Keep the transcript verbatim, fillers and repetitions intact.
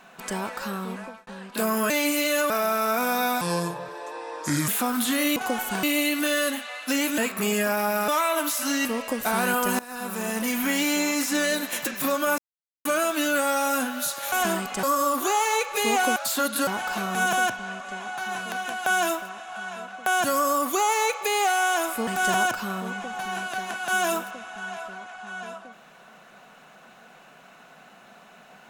dot com. Don't wait here. Oh, if I'm dreaming, leave, make me up while I'm sleeping. I don't have any reason to pull myself from your arms. Don't wake me up, so don't. Don't wake me up. Void dot com.